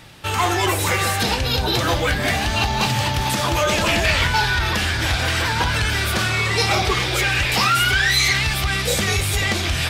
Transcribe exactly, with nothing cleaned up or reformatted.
I'm gonna win it! I'm gonna win it! I'm gonna win it! I'm gonna win it!